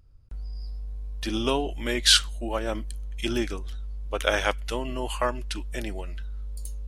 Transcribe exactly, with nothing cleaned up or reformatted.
The law makes who I am illegal, but I have done no harm to anyone.